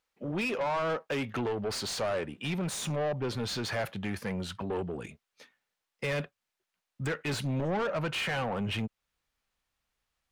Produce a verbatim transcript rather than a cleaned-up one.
we are a global society. Even small businesses have to do things globally. And there is more of a challenge in